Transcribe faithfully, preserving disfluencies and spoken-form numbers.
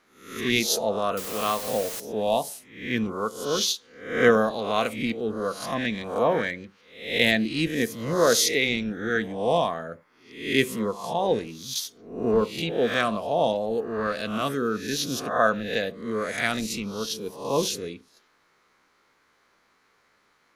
creates a lot of what I'll call froth in the workforce. There are a lot of people who are coming and going, and even if you are staying where you are, if your colleagues or people down the hall or another business department that your accounting team works with closely